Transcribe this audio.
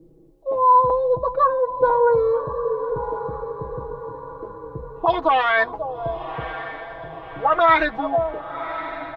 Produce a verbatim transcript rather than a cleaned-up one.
Oh, look at his belly. Hold on. What do I do?